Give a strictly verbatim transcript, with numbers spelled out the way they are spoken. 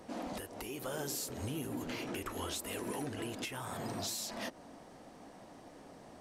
The Devas knew it was their only chance.